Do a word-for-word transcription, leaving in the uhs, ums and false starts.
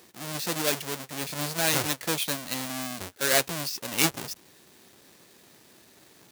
You said you like Jordan Peterson. He's not even a Christian, and or I think he's an atheist.